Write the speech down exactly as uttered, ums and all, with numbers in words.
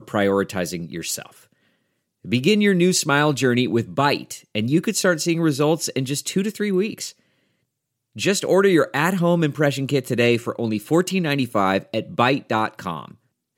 prioritizing yourself. Begin your new smile journey with Byte, and you could start seeing results in just two to three weeks. Just order your at-home impression kit today for only fourteen ninety-five dollars at byte dot com.